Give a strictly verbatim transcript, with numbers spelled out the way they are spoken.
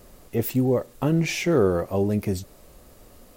If you are unsure a link is